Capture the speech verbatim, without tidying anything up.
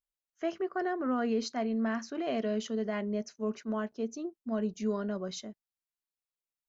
فکر میکنم رایج‌ترین محصول ارائه شده در نتورک مارکتینگ ماریجوانا باشه.